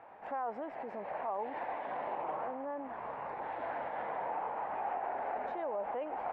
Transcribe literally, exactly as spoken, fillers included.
trousers because I'm cold, and then chill, I think.